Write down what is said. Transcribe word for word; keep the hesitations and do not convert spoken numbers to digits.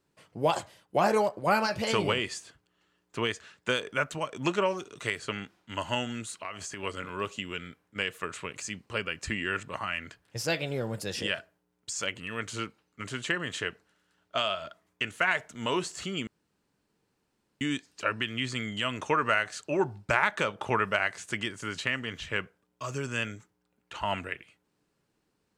Why? Why do? Why am I paying? It's a waste. It's a waste. The, that's why. Look at all. The, okay, so Mahomes obviously wasn't a rookie when they first went because he played like two years behind. His second year went to the ship. Yeah, second year went to went to the championship. Uh, in fact, most teams use, have been using young quarterbacks or backup quarterbacks to get to the championship, other than Tom Brady.